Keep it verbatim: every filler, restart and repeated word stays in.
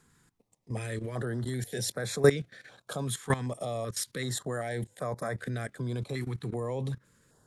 My wandering youth, especially, comes from a space where I felt I could not communicate with the world.